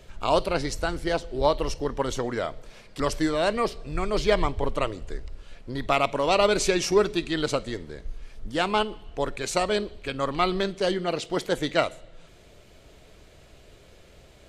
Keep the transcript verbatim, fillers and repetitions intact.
a otras instancias o a otros cuerpos de seguridad. Los ciudadanos no nos llaman por trámite, ni para probar a ver si hay suerte y quién les atiende. Llaman porque saben que normalmente hay una respuesta eficaz